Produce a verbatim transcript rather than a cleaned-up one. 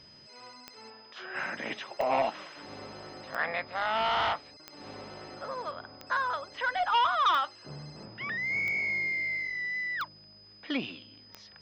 Turn it off. Turn it off. Oh, oh, turn it off. Please,